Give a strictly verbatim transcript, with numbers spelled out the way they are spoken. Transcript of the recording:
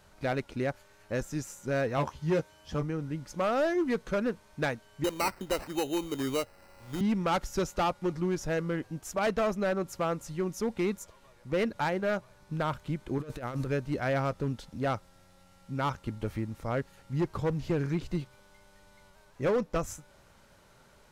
kleine Claire. Es ist, äh, ja auch hier, schauen wir uns links mal, wir können, nein, wir machen das Überholmanöver, wie Max Verstappen und Lewis Hamilton zweitausendeinundzwanzig und so geht's, wenn einer nachgibt oder der andere die Eier hat und, ja, nachgibt auf jeden Fall. Wir kommen hier richtig, ja und das,